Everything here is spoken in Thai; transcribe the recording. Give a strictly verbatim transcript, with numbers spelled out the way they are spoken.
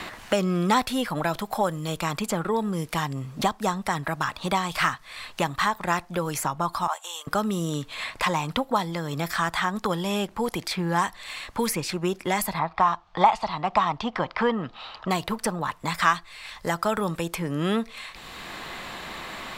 เป็นหน้าที่ของเราทุกคนในการที่จะร่วมมือกันยับยั้งการระบาดให้ได้ค่ะอย่างภาครัฐโดยสบคเองก็มีแถลงทุกวันเลยนะคะทั้งตัวเลขผู้ติดเชื้อผู้เสียชีวิตและสถานการณ์และสถานการณ์ที่เกิดขึ้นในทุกจังหวัดนะคะแล้วก็รวมไปถึง